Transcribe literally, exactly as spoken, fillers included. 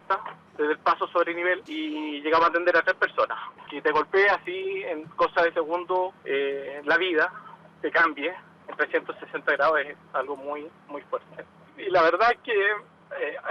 desde el paso sobre nivel y llegamos a atender a tres personas. Que te golpee así en cosa de segundo eh, la vida, te cambie en trescientos sesenta grados es algo muy, muy fuerte. Y la verdad es que... Eh,